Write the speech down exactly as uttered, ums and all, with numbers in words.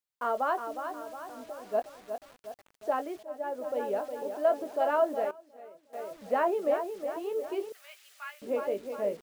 आवास अंतर्गत चालीस हजार रुपया उपलब्ध कराओल जाइत छै, जाहि मे तीन किस्त मे ई पाइ भेटैत छै।